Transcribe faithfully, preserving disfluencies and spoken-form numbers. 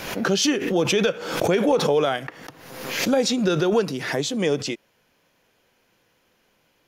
可是我觉得回过头来，赖清德的问题还是没有解。